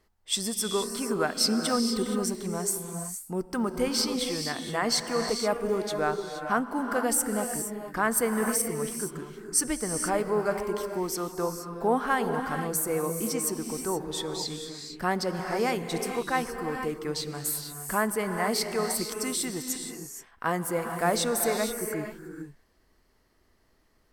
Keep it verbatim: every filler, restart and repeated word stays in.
手術後、器具は慎重に取り除きます。最も低侵襲な内視鏡的アプローチは、反根化が少なく、感染のリスクも低く、すべての解剖学的構造と広範囲の可能性を維持することを保証し、患者に早い術後回復を提供します。完全内視鏡脊椎手術。安全・外傷性が低く、